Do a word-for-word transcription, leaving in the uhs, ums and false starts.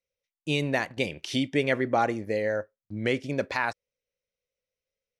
in that game, keeping everybody there, making the pass